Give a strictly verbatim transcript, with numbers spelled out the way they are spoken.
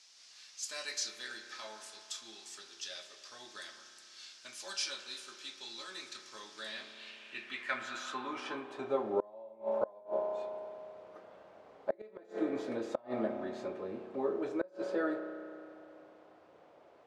Static's a very powerful tool for the Java programmer. Unfortunately, for people learning to program, it becomes a solution to the wrong problems. I gave my students an assignment recently where it was necessary